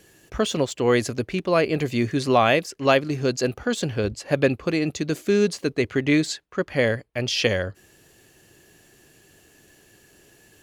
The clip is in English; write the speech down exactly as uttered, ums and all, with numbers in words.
Personal stories of the people I interview whose lives, livelihoods, and personhoods have been put into the foods that they produce, prepare, and share.